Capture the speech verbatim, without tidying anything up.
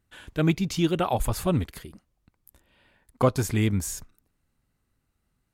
damit die Tiere da auch was von mitkriegen. Gott des Lebens.